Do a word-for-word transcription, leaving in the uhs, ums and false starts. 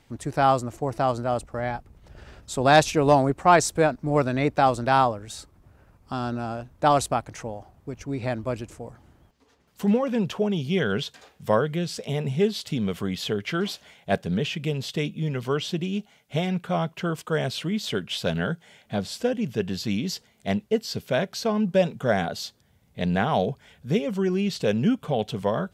from two thousand dollars to four thousand dollars per app. So last year alone, we probably spent more than eight thousand dollars on uh, dollar spot control, which we hadn't budgeted for. For more than twenty years, Vargas and his team of researchers at the Michigan State University Hancock Turfgrass Research Center have studied the disease and its effects on bentgrass. And now they have released a new cultivar